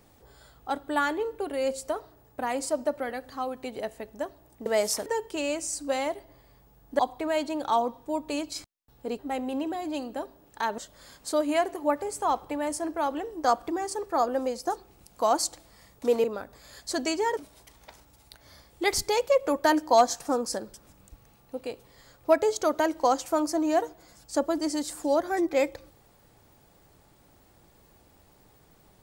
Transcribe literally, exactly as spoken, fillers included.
or planning to raise the price of the product, how it is affect the deviation. The case where the optimizing output is by minimizing the average. So, here the, what is the optimization problem? The optimization problem is the cost minimum. So, these are, let us take a total cost function. Okay. What is total cost function here? Suppose this is four hundred